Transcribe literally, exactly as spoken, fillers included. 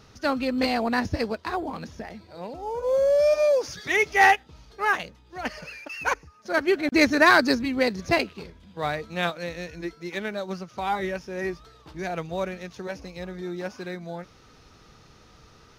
Don't get mad when I say what I want to say. Oh, speak it. Right. Right. So if you can diss it out, just be ready to take it. Right. Now, the, the internet was a fire yesterday. You had a more than interesting interview yesterday morning.